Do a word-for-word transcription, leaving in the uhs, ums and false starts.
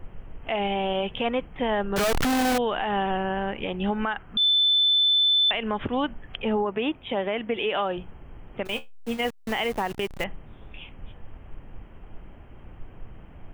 آه كانت مراته آه يعني هما المفروض هو بيت شغال بالاي اي، تمام؟ في ناس نقلت على البيت ده